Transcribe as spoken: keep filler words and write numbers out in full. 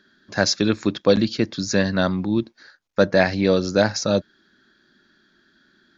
تصویر فوتبالی که تو ذهنم بود و ده یازده ساعت